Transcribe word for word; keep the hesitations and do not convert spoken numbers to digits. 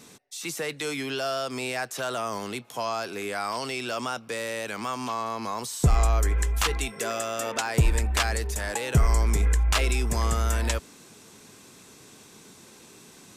She say, do you love me? I tell her only partly. I only love my bed and my mama, I'm sorry. fifty dub, I even got it tatted on me. eighty-one